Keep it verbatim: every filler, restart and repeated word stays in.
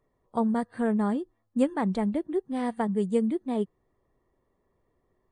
Ông Macron nói, nhấn mạnh rằng đất nước Nga và người dân nước này